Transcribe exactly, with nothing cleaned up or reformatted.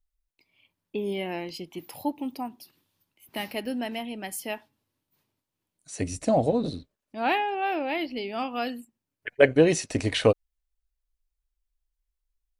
Et euh, j'étais trop contente. C'était un cadeau de ma mère et ma sœur. Ça existait en rose. Ouais, ouais, ouais, je l'ai eu en rose. BlackBerry, c'était quelque chose.